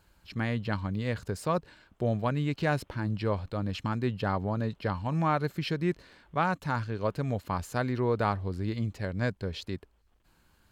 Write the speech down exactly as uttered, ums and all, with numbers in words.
مجمع جهانی اقتصاد به عنوان یکی از پنجاه دانشمند جوان جهان معرفی شدید و تحقیقات مفصلی رو در حوزه اینترنت داشتید.